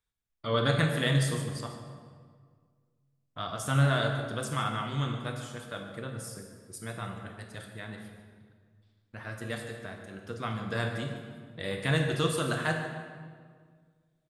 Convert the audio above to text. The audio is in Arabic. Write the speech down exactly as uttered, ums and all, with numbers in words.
هو ده كان في العين السخنة صح؟ آه، اصل انا كنت بسمع، انا عموما ما طلعتش يخت قبل كده، بس كنت سمعت عن رحلة يخت يعني، في رحلات اليخت بتاعت اللي بتطلع من دهب دي. آه، كانت بتوصل لحد